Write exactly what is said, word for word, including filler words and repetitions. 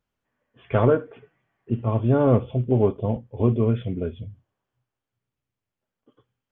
Scarlett y parvient sans pour autant redorer son blason.